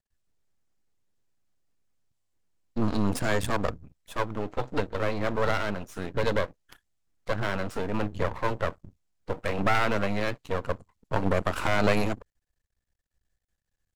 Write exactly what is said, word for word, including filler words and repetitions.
อืมอืมใช่ชอบแบบชอบดูพวกดึกอะไรอย่างเงี้ยครับเวลาอ่านหนังสือก็จะแบบจะหาหนังสือที่มันเกี่ยวข้องกับตกแต่งบ้านอะไรเงี้ยเกี่ยวกับออกแบบอาคารอะไรเงี้ยครับ